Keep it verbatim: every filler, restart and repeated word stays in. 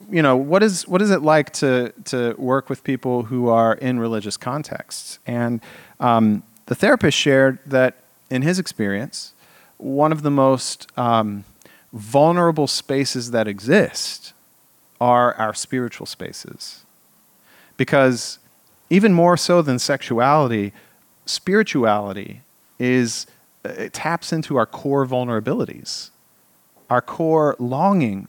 you know, what is what is it like to to work with people who are in religious contexts? And um, the therapist shared that in his experience, one of the most um, vulnerable spaces that exist are our spiritual spaces. Because even more so than sexuality, spirituality is, it taps into our core vulnerabilities, our core longing